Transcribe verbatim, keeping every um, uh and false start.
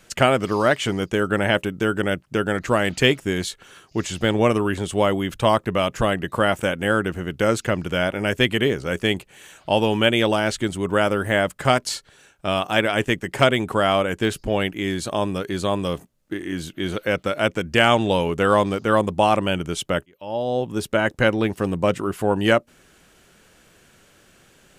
it's kind of the direction that they're going to have to they're going to they're going to try and take this, which has been one of the reasons why we've talked about trying to craft that narrative if it does come to that. And I think it is. I think although many Alaskans would rather have cuts, uh, I, I think the cutting crowd at this point is on the is on the is is at the at the down low. They're on the they're on the bottom end of the spectrum. All this backpedaling from the budget reform. Yep.